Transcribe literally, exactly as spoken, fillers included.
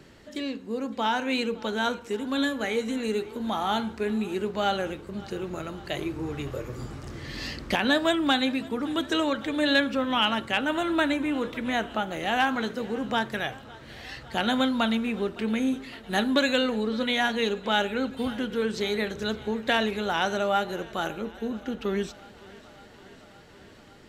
குரு பார்வை இருப்பதால் திருமண வயதில் இருக்கும் ஆண் பெண் இருபாலருக்கும் திருமணம் கைகூடி வரும். கணவன் மனைவி குடும்பத்தில் ஒற்றுமை இல்லைன்னு சொன்னோம். ஆனால் கணவன் மனைவி ஒற்றுமையாக இருப்பாங்க. ஏழாம் இடத்தை குரு பார்க்குறார். கணவன் மனைவி ஒற்றுமை, நண்பர்கள் உறுதுணையாக இருப்பார்கள், கூட்டு தொழில் செய்கிற இடத்துல கூட்டாளிகள் ஆதரவாக இருப்பார்கள், கூட்டு தொழில்